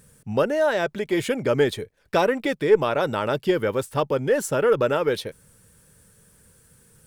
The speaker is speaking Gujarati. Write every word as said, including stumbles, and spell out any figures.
મને આ એપ્લિકેશન ગમે છે કારણ કે તે મારા નાણાકીય વ્યવસ્થાપનને સરળ બનાવે છે.